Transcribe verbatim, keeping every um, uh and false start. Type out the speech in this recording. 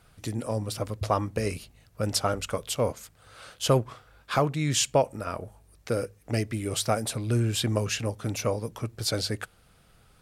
Didn't almost have a plan B when times got tough. So how do you spot now that maybe you're starting to lose emotional control that could potentially...